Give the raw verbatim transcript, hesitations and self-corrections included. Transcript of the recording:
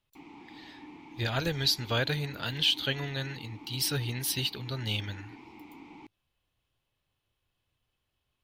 Wir alle müssen weiterhin Anstrengungen in dieser Hinsicht unternehmen.